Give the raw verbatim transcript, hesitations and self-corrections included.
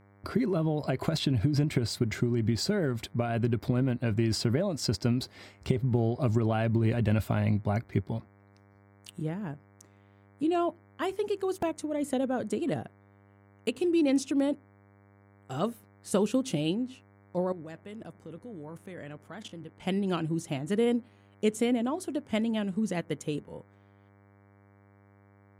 Crete level, I question whose interests would truly be served by the deployment of these surveillance systems capable of reliably identifying Black people. Yeah. You know, I think it goes back to what I said about data. It can be an instrument of social change or a weapon of political warfare and oppression, depending on whose hands it in, it's in, and also depending on who's at the table.